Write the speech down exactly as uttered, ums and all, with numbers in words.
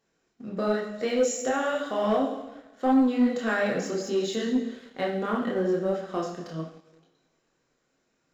Bethesda Hall, Fong Yun Thai Association, and Mount Elizabeth Hospital.